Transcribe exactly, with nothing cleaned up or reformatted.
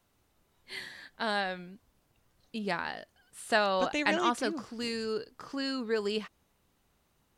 um, yeah. So, really and also do. Clue, Clue really